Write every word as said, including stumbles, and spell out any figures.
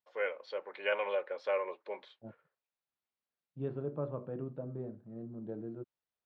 fuera, o sea, porque ya no le alcanzaron los puntos. Ah, y eso le pasó a Perú también en el Mundial del dos.